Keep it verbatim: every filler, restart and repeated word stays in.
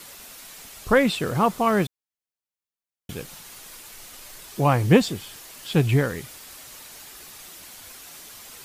Pray, sir, how far is it? Why, missus, said Jerry,